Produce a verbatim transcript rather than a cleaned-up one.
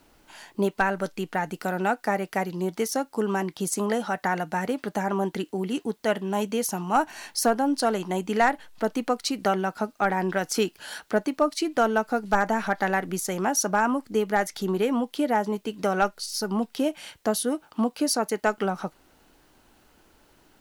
नेपाल बत्ती प्राधिकरणक कार्यकारी निर्देशक कुलमान घिसिङले हटाल बारे प्रधानमन्त्री ओली उत्तर नैदेसम्म सदन चलै नैदिलार प्रतिपक्षी दल लखक अडान रछिक प्रतिपक्षी दल लखक बाधा हटालार विषयमा सभामुख देवराज घिमिरे मुख्य राजनीतिक दलक मुख्य तसु मुख्य सचेतक लखक